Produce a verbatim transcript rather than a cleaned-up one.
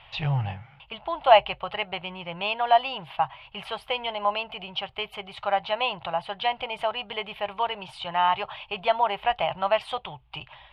Il punto è che potrebbe venire meno la linfa, il sostegno nei momenti di incertezza e di scoraggiamento, la sorgente inesauribile di fervore missionario e di amore fraterno verso tutti.